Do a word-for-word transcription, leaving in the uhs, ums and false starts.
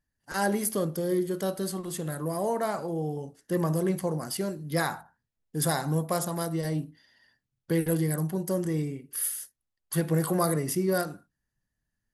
Ah, listo, entonces yo trato de solucionarlo ahora o te mando la información, ya. O sea, no pasa más de ahí. Pero llegar a un punto donde se pone como agresiva,